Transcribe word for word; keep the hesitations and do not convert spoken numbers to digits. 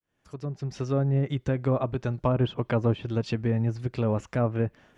W nadchodzącym sezonie i tego, aby ten Paryż okazał się dla Ciebie niezwykle łaskawy.